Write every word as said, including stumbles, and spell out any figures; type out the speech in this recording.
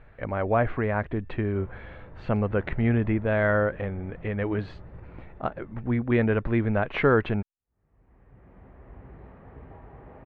and my wife reacted to some of the community there, and and it was uh, we we ended up leaving that church. And